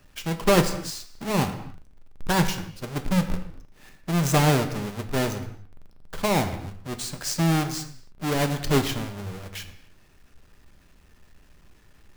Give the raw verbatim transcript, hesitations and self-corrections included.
national crisis, war, passions of the people, anxiety of the president, calm which succeeds the agitation of the election.